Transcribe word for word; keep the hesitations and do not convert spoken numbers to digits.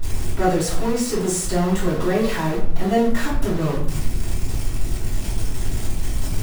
Brothers hoisted the stone to a great height and then cut the rope.